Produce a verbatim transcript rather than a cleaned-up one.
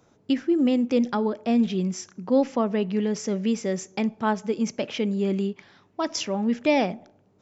If we maintain our engines, go for regular services and pass the inspection yearly, what's wrong with that?